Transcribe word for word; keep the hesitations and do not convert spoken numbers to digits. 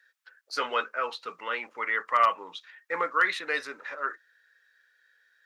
someone else to blame for their problems. Immigration isn't hurt.